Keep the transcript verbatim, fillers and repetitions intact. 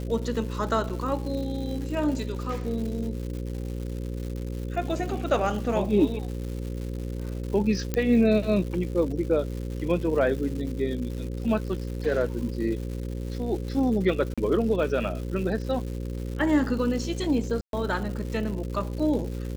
어쨌든 바다도 가고 휴양지도 가고 할 거 생각보다 많더라고. 거기, 거기 스페인은 보니까 우리가 기본적으로 알고 있는 게 무슨 토마토 축제라든지 투, 투 구경 같은 거 이런 거 가잖아. 그런 거 했어? 아니야, 그거는 시즌이 있어서 나는 그때는 못 갔고